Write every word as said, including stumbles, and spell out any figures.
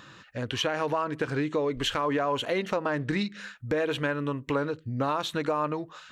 En toen zei Helwani tegen Rico, ik beschouw jou als een van mijn drie baddest men on the planet, naast Ngannou.